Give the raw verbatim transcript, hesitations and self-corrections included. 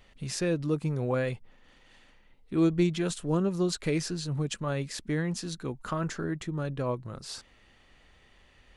he said, looking away. "It would be just one of those cases in which my experiences go contrary to my dogmas."